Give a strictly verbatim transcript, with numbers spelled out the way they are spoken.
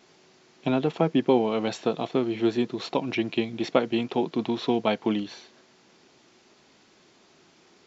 another five people were arrested after refusing to stop drinking despite being told to do so by Police